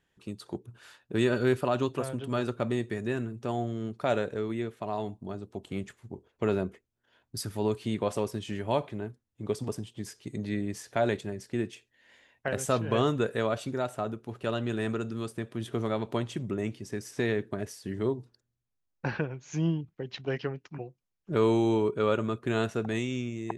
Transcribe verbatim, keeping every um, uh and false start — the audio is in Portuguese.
Aqui, desculpa. Eu ia, eu ia falar de outro Ah, de assunto, mas boa. eu acabei me perdendo. Então, cara, eu ia falar um- mais um pouquinho, tipo, por exemplo, você falou que gosta bastante de rock, né? E gosta bastante de, Ski- de Skillet, né? Skillet. Essa Pilot, é. banda eu acho engraçado porque ela me lembra dos meus tempos de que eu jogava Point Blank. Não sei se você conhece esse jogo. Sim, Point Blank é muito bom. Eu, eu era uma criança bem.